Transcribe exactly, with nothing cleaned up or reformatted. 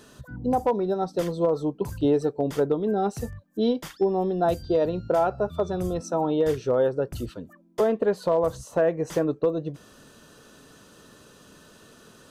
E na palmilha nós temos o azul turquesa com predominância e o nome Nike Air em prata, fazendo menção aí às joias da Tiffany. A entressola segue sendo toda de